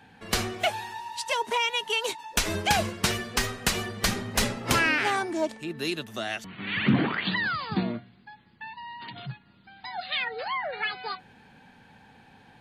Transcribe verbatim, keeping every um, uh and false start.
Still panicking. No, I'm good. He needed that.